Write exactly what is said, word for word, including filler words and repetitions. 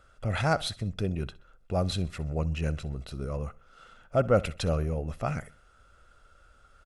Perhaps, he continued, glancing from one gentleman to the other, I'd better tell you all the facts.